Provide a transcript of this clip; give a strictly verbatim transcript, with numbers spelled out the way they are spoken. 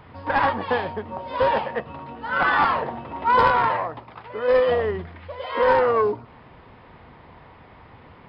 seven, six, five, four, three, two,